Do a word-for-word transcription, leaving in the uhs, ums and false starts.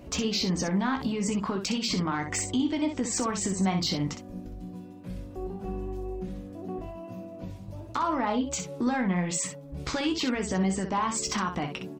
Quotations are not using quotation marks even if the source is mentioned. All right, learners. Plagiarism is a vast topic.